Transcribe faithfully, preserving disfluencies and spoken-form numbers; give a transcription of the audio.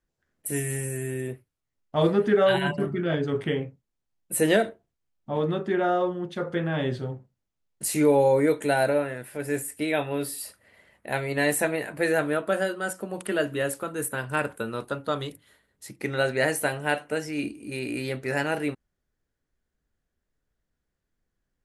Sí, sí, sí. ¿A vos no te hubiera dado mucha Ah, pena eso o qué? señor, ¿A vos no te hubiera dado mucha pena eso? sí, obvio, claro. eh, Pues es que, digamos, a mí una vez, a mí, pues a mí me pasa es más como que las viejas cuando están hartas, no tanto a mí, sí que no, las viejas están hartas y, y, y empiezan a rimar.